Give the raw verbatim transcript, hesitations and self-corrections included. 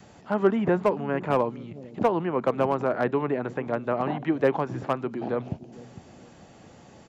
Huh, really? He doesn't talk to Mecha about me. He talked to me about Gundam once. I, I don't really understand Gundam. I only build them because it's fun to build them.